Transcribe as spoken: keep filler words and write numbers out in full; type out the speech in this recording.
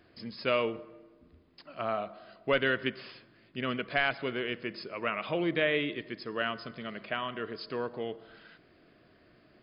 And so uh, whether if it's, you know, in the past, whether if it's around a holy day, if it's around something on the calendar, historical,